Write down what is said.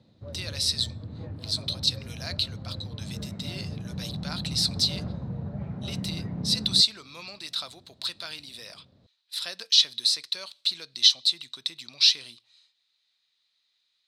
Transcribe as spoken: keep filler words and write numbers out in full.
à la saison. Ils entretiennent le lac, le parcours de V T T, le bike park, les sentiers. L'été, c'est aussi le moment des travaux pour préparer l'hiver. Fred, chef de secteur, pilote des chantiers du côté du Mont Chéry.